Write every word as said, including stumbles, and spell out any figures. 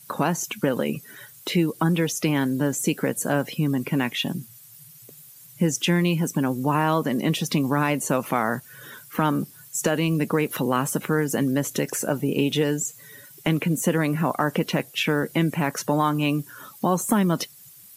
quest, really, to understand the secrets of human connection. His journey has been a wild and interesting ride so far, from studying the great philosophers and mystics of the ages and considering how architecture impacts belonging while simultaneously